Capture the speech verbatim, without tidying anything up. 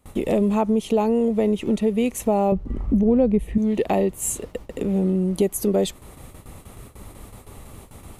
Ich ähm, habe mich lang, wenn ich unterwegs war, wohler gefühlt als ähm, jetzt zum Beispiel